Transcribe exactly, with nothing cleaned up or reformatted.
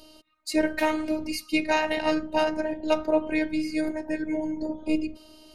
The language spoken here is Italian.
cercando di spiegare al padre la propria visione del mondo e di